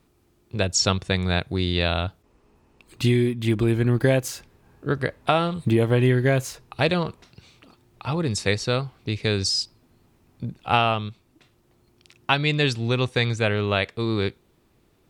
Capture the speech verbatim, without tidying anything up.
that's something that we... Uh, do you do you believe in regrets? Regret. Um, do you have any regrets? I don't... I wouldn't say so, because... Um, I mean, there's little things that are like, ooh, it,